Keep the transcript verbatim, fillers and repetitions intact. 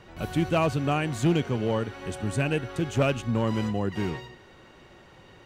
A two thousand nine Zunick Award is presented to Judge Norman Mordew.